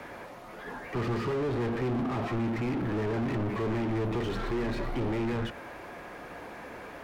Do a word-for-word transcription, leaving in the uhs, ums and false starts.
Los usuarios de Film Affinity le dan en promedio dos estrellas y media.